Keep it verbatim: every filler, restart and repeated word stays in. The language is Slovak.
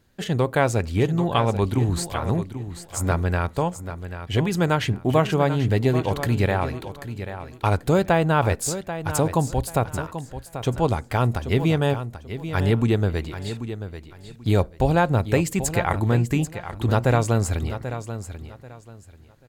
dokázať jednu alebo druhú stranu, znamená to, že by sme našim uvažovaním vedeli odkryť realitu. Ale to je tá jedna vec a celkom podstatná, čo podľa Kanta nevieme a nebudeme vedieť. Jeho pohľad na teistické argumenty tu nateraz len zhrnie.